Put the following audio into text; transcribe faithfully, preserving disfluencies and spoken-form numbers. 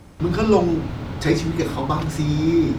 มึงก็ลงใช้ชีวิตกับเขาบ้างสิ